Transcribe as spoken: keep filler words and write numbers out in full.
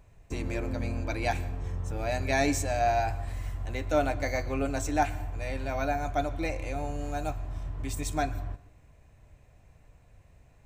Kasi meron kaming barya. So ayan guys, uh, andito nagkakagulo na sila dahil wala nga panukli yung ano, businessman.